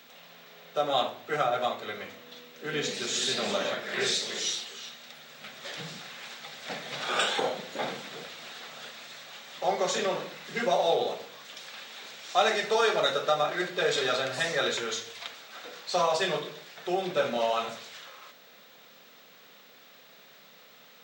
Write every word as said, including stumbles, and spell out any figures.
Tämä on pyhä evankeliumi. Ylistys sinulle, Kristus. Onko sinun hyvä olla? Ainakin toivon, että tämä yhteisö ja sen hengellisyys saa sinut tuntemaan